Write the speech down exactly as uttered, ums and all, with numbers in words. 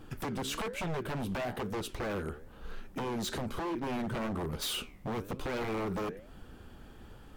The description that comes back of this player is completely incongruous with the player that